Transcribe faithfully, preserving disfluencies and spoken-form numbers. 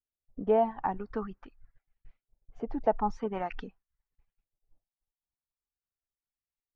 Guerre à l'autorité. C'est toute la pensée des laquais.